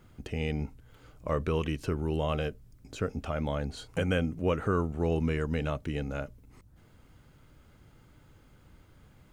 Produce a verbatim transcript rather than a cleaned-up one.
maintain our ability to rule on it, certain timelines, and then what her role may or may not be in that.